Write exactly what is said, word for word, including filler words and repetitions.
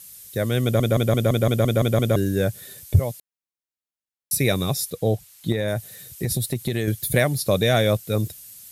Ja, men med, med, med, med, med, med, med, med, med, med, vi pratade senast och eh, det som sticker ut främst då, det är ju att en